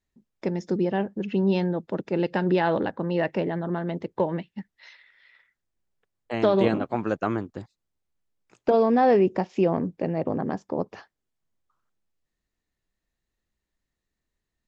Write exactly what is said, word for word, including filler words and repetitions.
que me estuviera riñendo porque le he cambiado la comida que ella normalmente come. Todo, Entiendo completamente. toda una dedicación tener una mascota.